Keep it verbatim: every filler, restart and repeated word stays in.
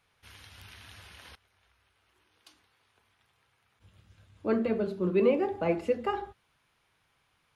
one tablespoon vinegar, white sirka,